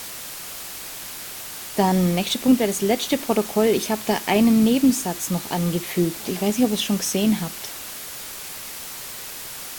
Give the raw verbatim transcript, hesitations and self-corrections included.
Dann nächster Punkt wäre das letzte Protokoll. Ich habe da einen Nebensatz noch angefügt. Ich weiß nicht, ob ihr es schon gesehen habt.